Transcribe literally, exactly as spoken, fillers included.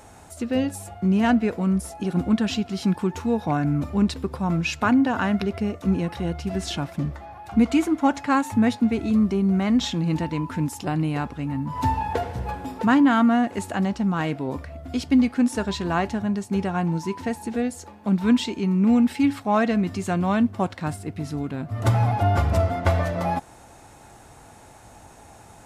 Festivals nähern wir uns ihren unterschiedlichen Kulturräumen und bekommen spannende Einblicke in ihr kreatives Schaffen. Mit diesem Podcast möchten wir Ihnen den Menschen hinter dem Künstler näher bringen. Mein Name ist Annette Mayburg. Ich bin die künstlerische Leiterin des Niederrhein Musikfestivals und wünsche Ihnen nun viel Freude mit dieser neuen Podcast-Episode.